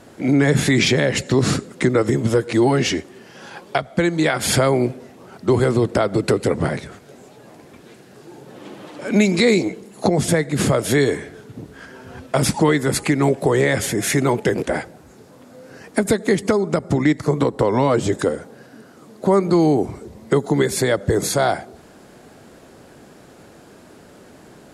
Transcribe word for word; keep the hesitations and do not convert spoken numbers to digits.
Nesse gesto que nós vimos aqui hoje, a premiação do resultado do teu trabalho. Ninguém consegue fazer as coisas que não conhece se não tentar. Essa questão da política odontológica, quando eu comecei a pensar,